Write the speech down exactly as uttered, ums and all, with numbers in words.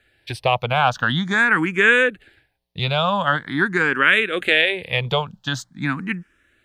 just stop and ask, are you good? Are we good? You know, are, you're good, right? Okay. And don't just, you know,